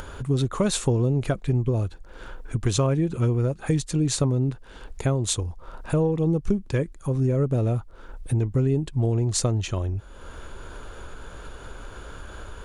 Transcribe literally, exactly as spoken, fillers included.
It was a crestfallen Captain Blood who presided over that hastily summoned council held on the poop deck of the Arabella in the brilliant morning sunshine.